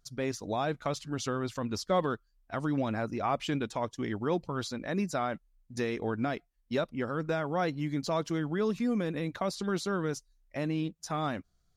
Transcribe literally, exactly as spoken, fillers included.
based live customer service from Discover, everyone has the option to talk to a real person anytime, day or night. Yep, you heard that right. You can talk to a real human in customer service anytime.